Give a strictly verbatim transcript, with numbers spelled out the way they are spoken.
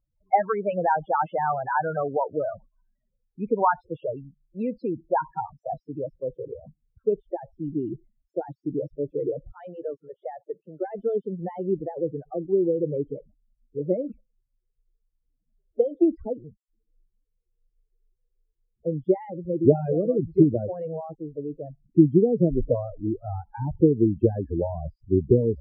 everything about Josh Allen, I don't know what will. You can watch the show, youtube.com slash CBS Sports Radio, twitch.tv slash CBS Sports Radio. Pine Needles in the chat said, congratulations, Maggie, but that was an ugly way to make it. You think? Thank you, Titans. And Jags maybe yeah, I wonder if disappointing losses the weekend. Did you guys have a thought, uh, after the Jags lost, the Bills